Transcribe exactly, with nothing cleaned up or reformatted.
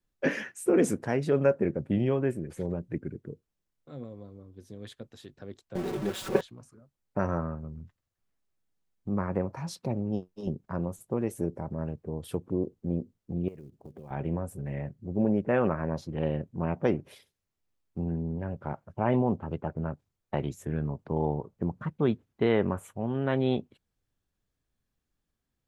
ストレス解消になってるか微妙ですね、そうなってくると。まあまあまあまあ、別に美味しかったし、食べきったんで、よしとはしますが。あまあでも確かに、あの、ストレス溜まると食に逃げることはありますね。僕も似たような話で、まあやっぱり、うん、なんか、辛いもの食べたくなったりするのと、でもかといって、まあそんなに